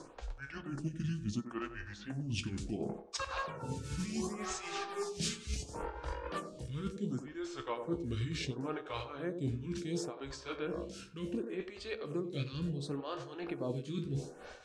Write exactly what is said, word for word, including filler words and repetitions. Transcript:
Video देखने के लिए विजिट करें B B C news dot com. Bharat के वज़ीर सकाफत महेश शर्मा ने कहा है कि मुल्क के साबिक सदर डॉक्टर ए पी जे अब्दुल कलाम मुसलमान होने के बावजूद